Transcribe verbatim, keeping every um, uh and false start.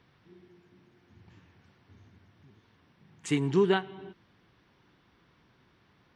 Sin duda,